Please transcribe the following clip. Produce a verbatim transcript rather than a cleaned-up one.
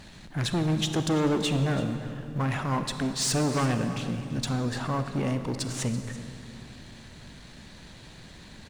As we reached the door that you know, my heart beat so violently that I was hardly able to think.